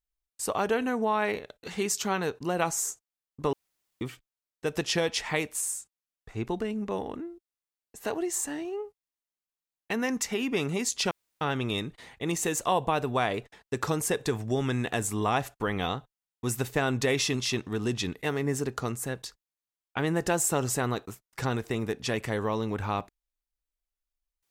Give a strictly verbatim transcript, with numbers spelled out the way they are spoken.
So I don't know why he's trying to let us believe that the church hates people being born. Is that what he's saying? And then Teabing, he's chiming in and he says, oh, by the way, the concept of woman as life bringer was the foundation of ancient religion. I mean, is it a concept? I mean, that does sort of sound like the kind of thing that J K Rowling would harp